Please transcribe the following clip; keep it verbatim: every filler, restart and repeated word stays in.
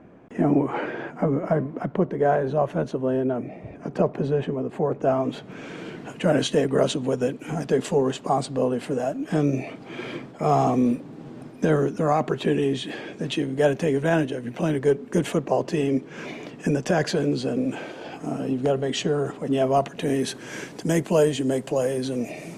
You know, I, I, I put the guys offensively in a, a tough position with the fourth downs, trying to stay aggressive with it. I take full responsibility for that. And um, there, there are opportunities that you've got to take advantage of. You're playing a good, good football team in the Texans, and uh, you've got to make sure when you have opportunities to make plays, you make plays. And